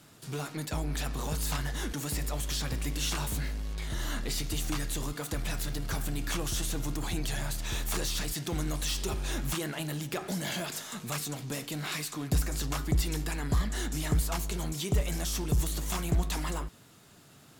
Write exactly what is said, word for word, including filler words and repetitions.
Blatt mit Augenklappe, Rotzpfanne, du wirst jetzt ausgeschaltet, leg dich schlafen. Ich schick dich wieder zurück auf deinen Platz mit dem Kopf in die Kloschüssel, wo du hingehörst. Friss Scheiße, dumme Note, stirb, wie in einer Liga unerhört. Weißt du noch, back in Highschool, das ganze Rugby-Team in deiner Mom? Wir haben's aufgenommen, jeder in der Schule wusste von ihm Mutter Malam.